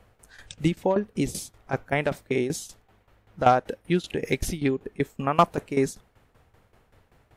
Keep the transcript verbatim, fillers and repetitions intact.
Default is a kind of case that used to execute if none of the case